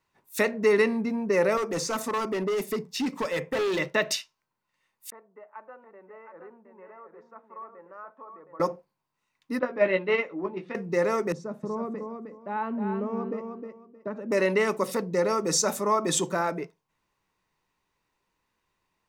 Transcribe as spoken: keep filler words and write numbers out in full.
fedde rendinde rewɓe safroɓe nde fecci ko e pelle tati. Fedde adande nde rendini rewɓe safroɓe naatoɓe blok. Ɗiɗaɓere nde woni fedde rewɓe safroɓe ɗannoɓe. Tataɓere nde ko fedde rewɓe safroɓe sukaɓe.